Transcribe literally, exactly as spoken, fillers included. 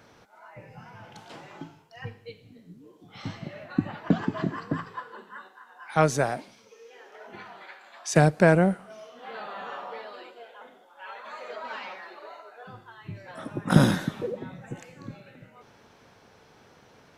How's that? Is that better?